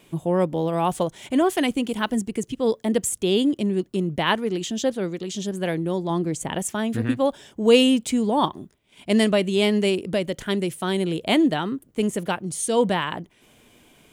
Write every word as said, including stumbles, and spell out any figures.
horrible or awful. And often I think it happens because people end up staying in in bad relationships or relationships that are no longer satisfying for mm-hmm. people way too long. And then by the end, they by the time they finally end them, things have gotten so bad